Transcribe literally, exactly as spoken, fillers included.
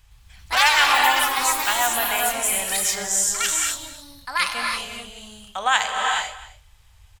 But I have my days. I have my days, and it's just it can be a lot.